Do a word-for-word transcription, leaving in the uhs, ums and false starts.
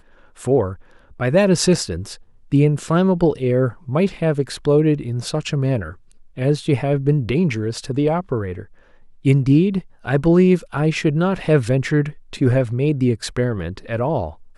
for, by that assistance, the inflammable air might have exploded in such a manner as to have been dangerous to the operator. Indeed, I believe I should not have ventured to have made the experiment at all,